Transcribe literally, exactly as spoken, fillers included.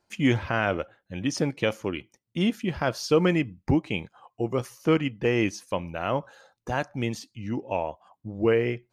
if you have, and listen carefully, if you have so many booking over thirty days from now, that means you are way